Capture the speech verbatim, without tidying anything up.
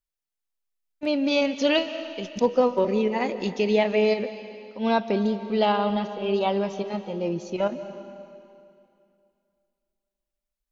Bien, bien, solo estoy un poco aburrida y quería ver como una película, una serie, algo así en la televisión.